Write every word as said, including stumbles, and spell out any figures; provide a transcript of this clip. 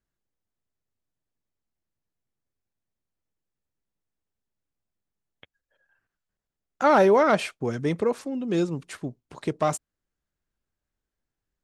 Ah, eu acho, pô, é bem profundo mesmo, tipo, porque passa